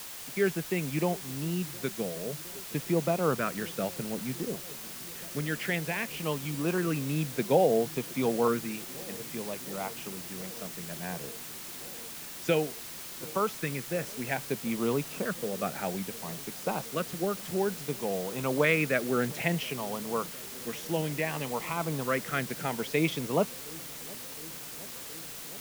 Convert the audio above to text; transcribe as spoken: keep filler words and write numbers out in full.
here's the thing, you don't need the goal to feel better about yourself and what you do. When you're transactional, you literally need the goal to feel worthy and to feel like you're actually doing something that matters. So the first thing is this, we have to be really careful about how we define success. Let's work towards the goal in a way that we're intentional and we're, we're slowing down and we're having the right kinds of conversations. Let's